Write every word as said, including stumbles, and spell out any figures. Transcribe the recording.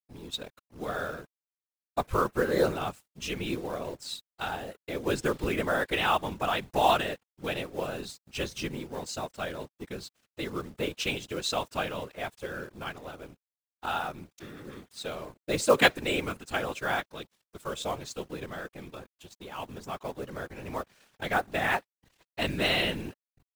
music were appropriately enough Jimmy Eat World's. Uh, it was their Bleed American album, but I bought it when it was just Jimmy Eat World self-titled because they re- they changed to a self-titled after nine eleven. Um, so they still kept the name of the title track. Like the first song is still Bleed American, but just the album is not called Bleed American anymore. I got that, and then